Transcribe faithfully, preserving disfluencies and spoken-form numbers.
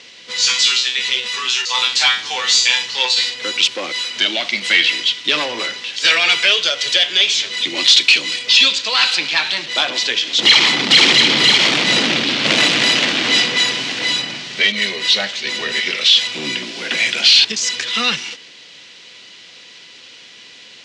Sensors indicate cruisers on attack course and closing. Kirk to Spock. They're locking phasers. Yellow alert. They're on a build-up to detonation. He wants to kill me. Shields collapsing, Captain. Battle stations. They knew exactly where to hit us. Who knew where to hit us? His gun.